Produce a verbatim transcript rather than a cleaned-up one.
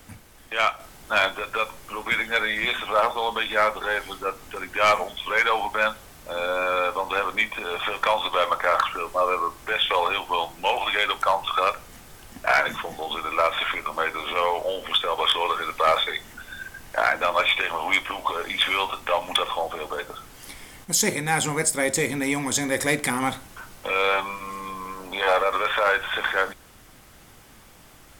Ja, nou, dat, dat probeer ik net in je eerste vraag ook al een beetje uit te geven, dat, dat ik daar ontevreden over ben. Uh, want we hebben niet uh, veel kansen bij elkaar gespeeld, maar we hebben best wel heel veel mogelijkheden op kansen gehad. Ja, en ik vond ons in de laatste veertig meter zo onvoorstelbaar slordig in de passing. Ja, en dan als je tegen een goede ploeg uh, iets wilt, dan moet dat gewoon veel beter. Wat zeg je na zo'n wedstrijd tegen de jongens in de kleedkamer? Um, ja, na de wedstrijd zeg je